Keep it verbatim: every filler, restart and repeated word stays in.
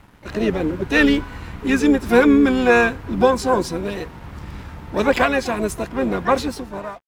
تقريبا، وبالتالي يلزم تفهم البون سونس هذايا، وهذاك علاش احنا استقبلنا برشا سفراء.